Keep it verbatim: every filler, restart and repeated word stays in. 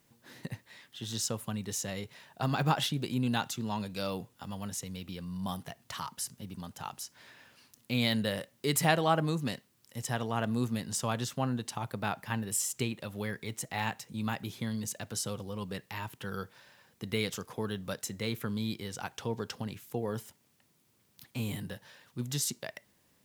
which is just so funny to say. Um, I bought Shiba Inu not too long ago. Um, I want to say maybe a month at tops, maybe month tops. And uh, it's had a lot of movement. It's had a lot of movement. And so I just wanted to talk about kind of the state of where it's at. You might be hearing this episode a little bit after the day it's recorded, but today for me is October twenty-fourth. And we've just,